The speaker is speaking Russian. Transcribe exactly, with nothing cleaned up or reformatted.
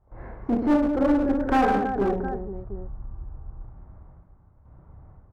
Сейчас просто сказочная.